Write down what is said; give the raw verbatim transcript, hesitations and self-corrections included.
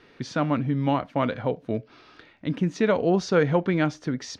with someone who might find it helpful. And consider also helping us to expand